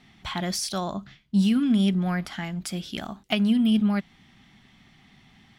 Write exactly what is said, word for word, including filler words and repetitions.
pedestal, you need more time to heal, and you need more